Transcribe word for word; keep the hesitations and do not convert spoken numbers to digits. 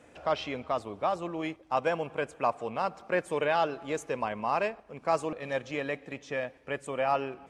Ca și în cazul gazului, avem un preț plafonat, prețul real este mai mare. În cazul energiei electrice, prețul real